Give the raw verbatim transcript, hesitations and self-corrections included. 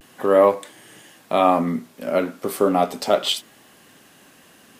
grow. Um, I'd prefer not to touch